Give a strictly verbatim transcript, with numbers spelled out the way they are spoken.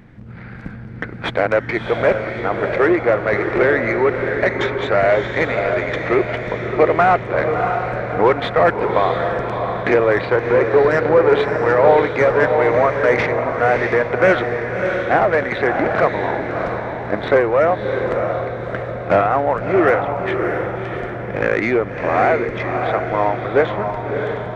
Stand up to your commitment. Number three, you got to make it clear you wouldn't exercise any of these troops, wouldn't put them out there. You wouldn't start the bomb until they said they'd go in with us and we're all together and we're one nation, united, indivisible. Now then he said, you come along and say, well, uh, I want a new resolution. Uh, you imply that you have something wrong with this one.